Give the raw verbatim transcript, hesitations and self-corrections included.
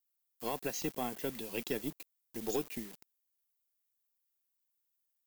remplacé par un club de Reykjavik, le Brottur.